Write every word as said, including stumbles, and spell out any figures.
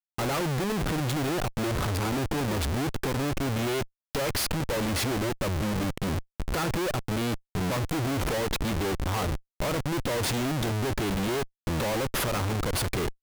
علاؤالدین خلجی نے اپنے خزانے کو مضبوط کرنے کے لیے ٹیکس کی پالیسیوں میں تبدیلی کی تاکہ اپنی بڑھتی ہوئی فوج کی دیکھ بھال اور اپنی توسیع جنگوں کے لیے دولت فراہم کر سکے۔